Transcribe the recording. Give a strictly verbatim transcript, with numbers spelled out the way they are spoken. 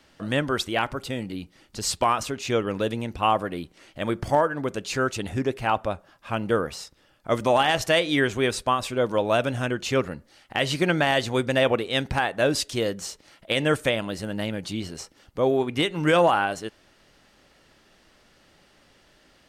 members the opportunity to sponsor children living in poverty, and we partnered with a church in Juticalpa, Honduras. Over the last eight years, we have sponsored over eleven hundred children. As you can imagine, we've been able to impact those kids and their families in the name of Jesus. But what we didn't realize is